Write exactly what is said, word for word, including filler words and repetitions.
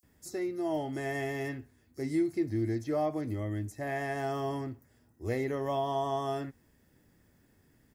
Say no, man, but you can do the job when you're in town later on.